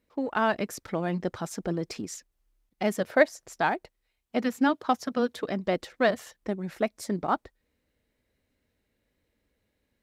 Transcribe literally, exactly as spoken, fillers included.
who are exploring the possibilities. As a first start, it is now possible to embed Riff, the reflection bot,